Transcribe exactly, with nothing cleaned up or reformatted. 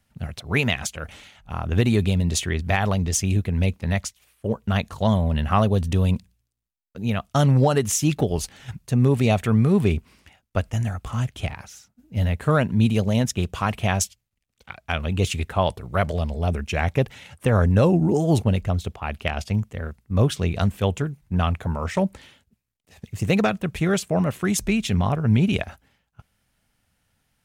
or it's a remaster. Uh, the video game industry is battling to see who can make the next Fortnite clone, and Hollywood's doing, you know, unwanted sequels to movie after movie. But then there are podcasts. In a current media landscape, podcast, I, I guess you could call it the rebel in a leather jacket. There are no rules when it comes to podcasting. They're mostly unfiltered, non-commercial. If you think about it, they're purest form of free speech in modern media.